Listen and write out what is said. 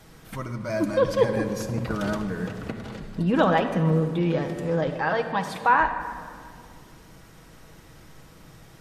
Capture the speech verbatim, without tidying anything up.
Foot of the bed, and I just kind of had to sneak around her. You don't like to move, do you? You're like, I like my spot.